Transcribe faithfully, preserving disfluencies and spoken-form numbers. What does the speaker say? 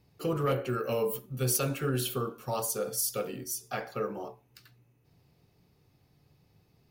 co-director of the Centers for Process Studies at Claremont.